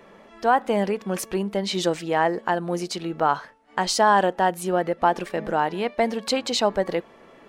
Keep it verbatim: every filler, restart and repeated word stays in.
Toate în ritmul sprinten și jovial al muzicii lui Bach. Așa a arătat ziua de patru februarie pentru cei ce și-au petrecut